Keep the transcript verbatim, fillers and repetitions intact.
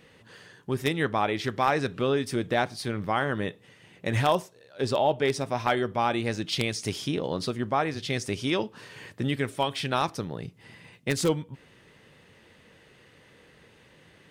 within your body. It's your body's ability to adapt to an environment. And health is all based off of how your body has a chance to heal. And so if your body has a chance to heal, then you can function optimally. And so